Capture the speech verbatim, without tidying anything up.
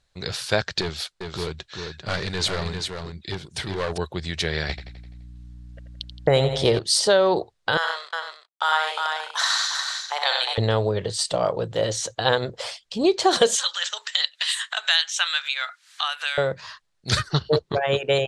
effective good uh, in Israel and Israel and if, through our work with U J A. Thank you. So um, I, I I don't even know where to start with this. Um, can you tell us a little bit about some of your other writing